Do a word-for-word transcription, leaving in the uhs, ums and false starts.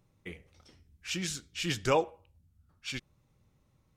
She's she's dope. She's